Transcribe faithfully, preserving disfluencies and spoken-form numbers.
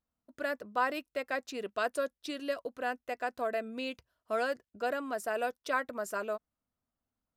उपरांत बारीक तेका चिरपाचो चिरले उपरांत तेका थोडें मीठ हळद गरम मसालो चाट मसालो